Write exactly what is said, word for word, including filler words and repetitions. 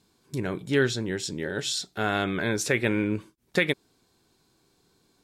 you know, years and years and years. Um, and it's taken taken